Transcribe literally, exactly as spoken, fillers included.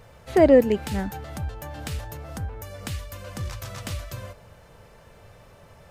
ज़रूर लिखना।